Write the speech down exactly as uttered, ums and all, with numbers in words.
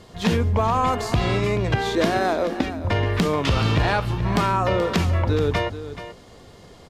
Jukebox singing shout from a half a mile up the